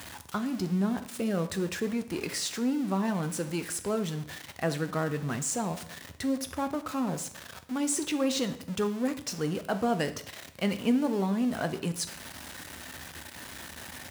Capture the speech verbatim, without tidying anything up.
I did not fail to attribute the extreme violence of the explosion, as regarded myself, to its proper cause, my situation directly above it, and in the line of its